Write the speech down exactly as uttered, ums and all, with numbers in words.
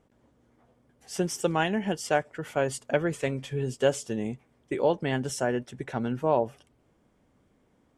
Since the miner had sacrificed everything to his destiny, the old man decided to become involved.